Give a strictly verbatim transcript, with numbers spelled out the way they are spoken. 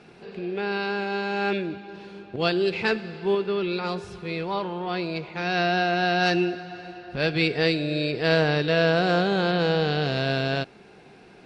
والحب ذو العصف والريحان فبأي آلاء